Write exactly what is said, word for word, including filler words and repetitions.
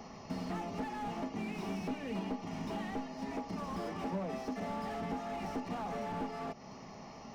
Voice.